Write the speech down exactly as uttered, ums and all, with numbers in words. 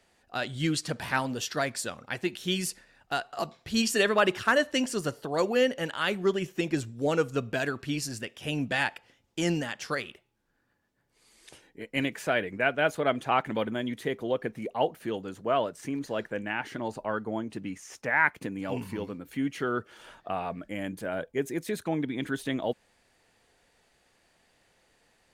uh, use to pound the strike zone. I think he's uh, a piece that everybody kind of thinks is a throw-in, and I really think is one of the better pieces that came back in that trade. And exciting. That that's what I'm talking about. And then you take a look at the outfield as well. It seems like the Nationals are going to be stacked in the outfield mm-hmm. in the future. Um, and uh, it's it's just going to be interesting.